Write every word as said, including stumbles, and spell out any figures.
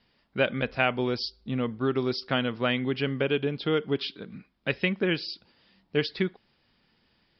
that metabolist, you know, brutalist kind of language embedded into it, which I think there's there's two